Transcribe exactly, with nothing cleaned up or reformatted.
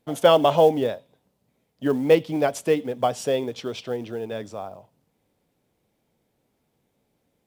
haven't found my home yet. You're making that statement by saying that you're a stranger and in exile.